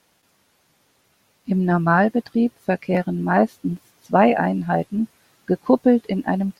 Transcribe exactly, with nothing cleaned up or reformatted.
Im Normalbetrieb verkehren meistens zwei Einheiten gekuppelt in einem